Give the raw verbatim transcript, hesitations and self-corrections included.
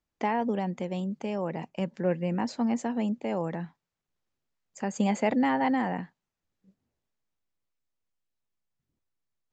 Está durante veinte horas. El problema son esas veinte horas. O sea, sin hacer nada, nada.